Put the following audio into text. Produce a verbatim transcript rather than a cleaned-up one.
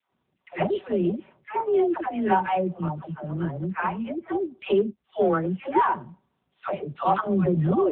Additionally, kung yung kanila ay pinakikaman, kahit ang tape porn sila. So ito ang good news.